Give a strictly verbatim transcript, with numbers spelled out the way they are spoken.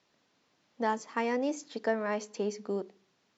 does Hainanese Chicken Rice taste good